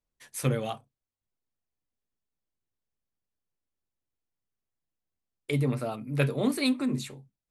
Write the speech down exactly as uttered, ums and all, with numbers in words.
それは。え、でもさ、だって温泉行くんでしょ？